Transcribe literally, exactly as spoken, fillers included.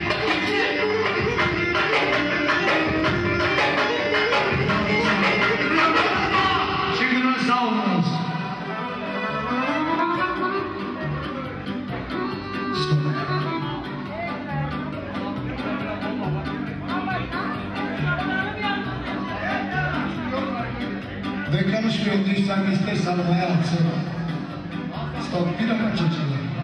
Wygraliśmy gdzieś tam jest też samobójcy. Stąd widać